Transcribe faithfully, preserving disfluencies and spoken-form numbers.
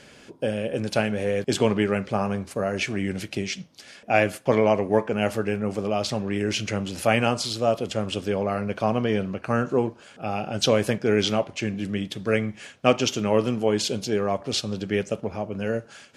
uh, in the time ahead is going to be around planning for Irish reunification. I've put a lot of work and effort in over the last number of years in terms of the finances of that, in terms of the All-Ireland economy and my current role. Uh, and so I think there is an opportunity for me to bring not just a Northern voice into the Oireachtas and the debate that will happen there,